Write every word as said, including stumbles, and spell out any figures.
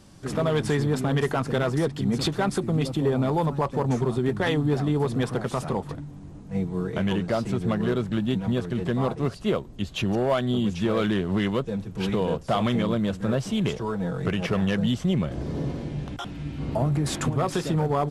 Становится известно американской разведке, мексиканцы поместили эн эл о на платформу грузовика и увезли его с места катастрофы. Американцы смогли разглядеть несколько мертвых тел, из чего они сделали вывод, что там имело место насилие, причем необъяснимое. двадцать седьмого августа